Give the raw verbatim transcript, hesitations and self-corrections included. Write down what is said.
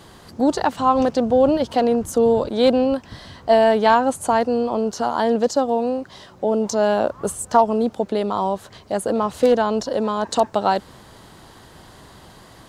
Gute Erfahrung mit dem Boden. Ich kenne ihn zu jeden äh, Jahreszeiten und äh, allen Witterungen und äh, es tauchen nie Probleme auf. Er ist immer federnd, immer top bereit.